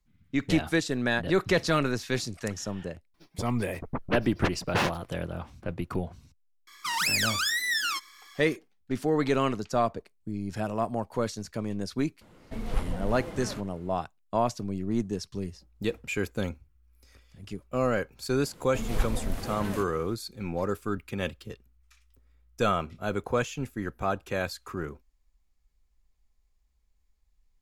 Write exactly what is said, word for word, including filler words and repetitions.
You keep yeah. fishing, Matt. You'll catch on to this fishing thing someday. Someday. That'd be pretty special out there, though. That'd be cool. I know. Hey, before we get on to the topic, we've had a lot more questions come in this week. And I like this one a lot. Austin, will you read this, please? Yep, sure thing. Thank you. All right, so this question comes from Tom Burrows in Waterford, Connecticut. Dom, I have a question for your podcast crew.